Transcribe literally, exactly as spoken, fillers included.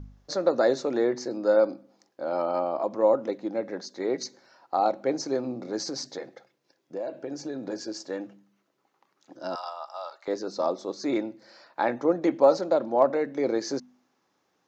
percent of the isolates in the uh, abroad, like United States, are penicillin resistant. They are penicillin resistant uh, cases also seen, and twenty percent are moderately resistant